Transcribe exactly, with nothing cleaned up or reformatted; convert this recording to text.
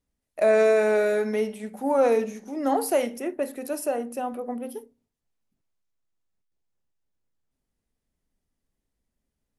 Euh, mais du coup, euh, du coup, non, ça a été, parce que toi, ça a été un peu compliqué.